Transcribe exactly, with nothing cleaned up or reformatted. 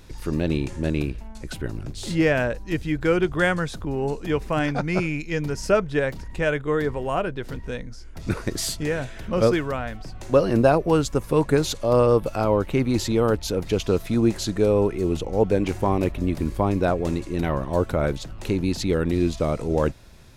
for many, many experiments. Yeah, if you go to grammar school, you'll find me in the subject category of a lot of different things. Nice. Yeah, mostly well, rhymes. Well, and that was the focus of our K V A C Arts of just a few weeks ago. It was all Benjaphonic, and you can find that one in our archives, k v c r news dot org.